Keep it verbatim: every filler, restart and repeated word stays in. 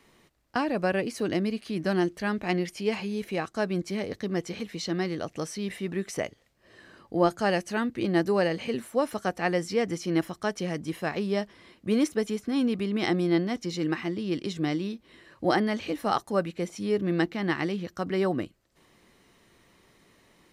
أعرب الرئيس الأمريكي دونالد ترامب عن ارتياحه في أعقاب انتهاء قمة حلف شمال الأطلسي في بروكسل. وقال ترامب إن دول الحلف وافقت على زيادة نفقاتها الدفاعية بنسبة اثنين بالمئة من الناتج المحلي الإجمالي، وأن الحلف أقوى بكثير مما كان عليه قبل يومين.